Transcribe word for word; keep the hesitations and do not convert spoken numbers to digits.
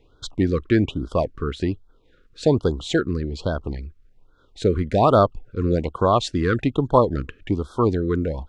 must be looked into, thought Percy. Something certainly was happening. So he got up and went across the empty compartment to the further window.